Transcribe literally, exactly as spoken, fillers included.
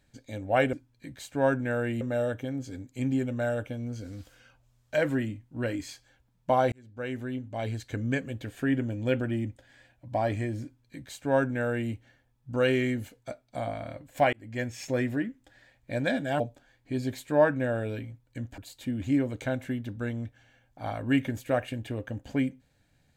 and white extraordinary Americans and Indian Americans and every race by his bravery, by his commitment to freedom and liberty, by his extraordinary, brave uh, fight against slavery, and then after his extraordinarily efforts to heal the country, to bring uh, reconstruction to a complete